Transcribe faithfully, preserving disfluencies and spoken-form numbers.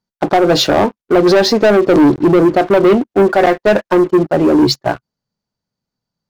A part d'això, l'exèrcit ha de tenir inevitablement un caràcter antiimperialista.